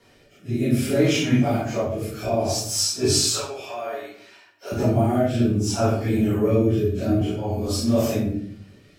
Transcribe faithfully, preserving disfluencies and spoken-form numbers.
The inflationary backdrop of costs is so high that the margins have been eroded down to almost nothing.